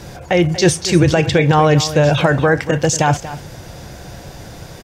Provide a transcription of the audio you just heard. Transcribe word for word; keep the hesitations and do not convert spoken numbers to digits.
I just too would like to acknowledge the hard work that the staff